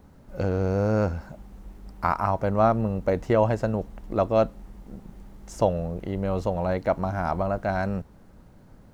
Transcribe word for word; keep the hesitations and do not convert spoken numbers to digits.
เออเอาเป็นว่ามึงไปเที่ยวให้สนุกแล้วก็ส่งอีเมลส่งอะไรกลับมาหาบ้างละกัน